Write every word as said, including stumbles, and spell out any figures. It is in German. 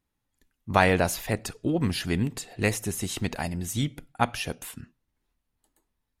Weil das Fett oben schwimmt, lässt es sich mit einem Sieb abschöpfen.